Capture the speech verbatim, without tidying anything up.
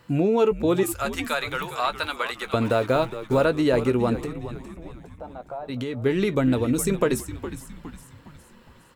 ಮೂವರು ಪೊಲೀಸ್ ಅಧಿಕಾರಿಗಳು ಆತನ ಬಳಿಗೆ ಬಂದಾಗ ವರದಿಯಾಗಿರುವಂತೆ ತನ್ನ ಕಾರಿಗೆ ಬೆಳ್ಳಿ ಬಣ್ಣವನ್ನು ಸಿಂಪಡಿಸಿ